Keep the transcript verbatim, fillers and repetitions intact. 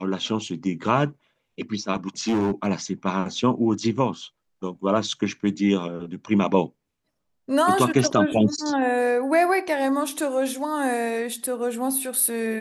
relation se dégrade et puis ça aboutit au, à la séparation ou au divorce. Donc, voilà ce que je peux dire euh, de prime abord. Non, Et toi, je te qu'est-ce que tu en penses? rejoins. Euh, ouais, ouais, carrément, je te rejoins. Euh, je te rejoins sur ce,